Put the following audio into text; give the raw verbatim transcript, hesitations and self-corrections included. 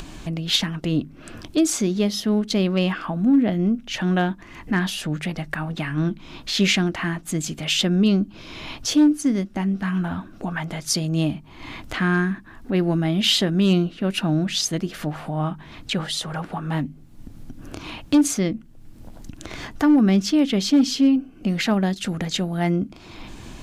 远离上帝。因此耶稣这一位好牧人成了那赎罪的羔羊，牺牲他自己的生命，亲自担当了我们的罪孽。他为我们舍命，又从死里复活，救赎了我们。因此当我们借着信心领受了主的救恩，